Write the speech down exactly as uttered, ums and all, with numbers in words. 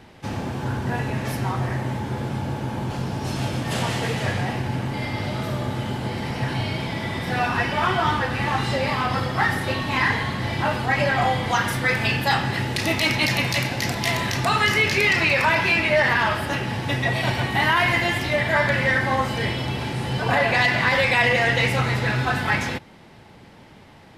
Gotta give it a smell there. Smells pretty good, right? Yeah. So I brought along with me, I'll show you how it works. A can of regular old black spray paint soap. What would you do to me if I came to your house and I did this to your carpet or your upholstery? I had a guy, I had a guy the other day told me he was going to punch my teeth.